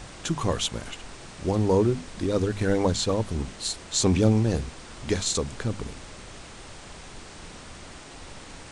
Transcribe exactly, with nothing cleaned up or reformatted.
Two cars smashed, one loaded, the other carrying myself and some young men, guests of the company.